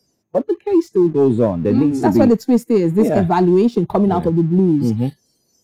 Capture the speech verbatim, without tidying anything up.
But the case still goes on. There mm, needs that's to be... what the twist is. This yeah. evaluation coming yeah. out of the blues. Mm-hmm.